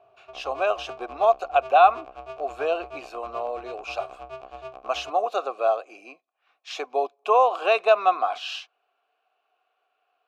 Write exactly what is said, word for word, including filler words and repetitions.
שאומר שבמות אדם עובר איזונו ליורשיו. משמעות הדבר היא שבאותו רגע ממש